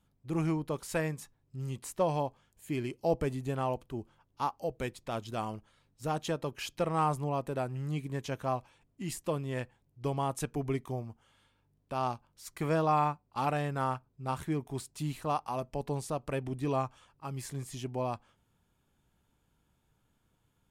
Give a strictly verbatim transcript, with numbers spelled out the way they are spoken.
Druhý útok Saints, nič z toho, Philly opäť ide na loptu a opäť touchdown. Začiatok štrnásť nula, teda nik nečakal, isto nie domáce publikum. Tá skvelá aréna na chvíľku stíchla, ale potom sa prebudila a myslím si, že bola